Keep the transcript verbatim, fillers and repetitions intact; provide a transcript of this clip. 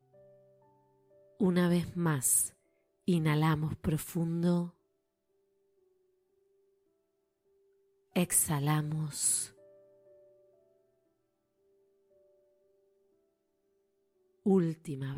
Una vez más, inhalamos profundo. Exhalamos. Última